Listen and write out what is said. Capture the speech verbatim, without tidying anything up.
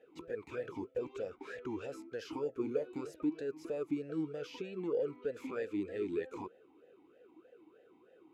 Ich bin kein Roboter, du hast ne Schraube locker, bitte zwar wie ne Maschine und bin frei wie ein Helikopter.